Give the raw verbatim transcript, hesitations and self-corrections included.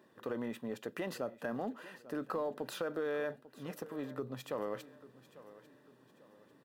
które mieliśmy jeszcze pięć lat temu, tylko potrzeby, nie chcę powiedzieć godnościowe, właśnie